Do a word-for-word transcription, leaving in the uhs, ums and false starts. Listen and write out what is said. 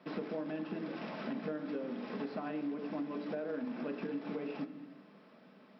aforementioned in terms of deciding which one looks better and let your intuition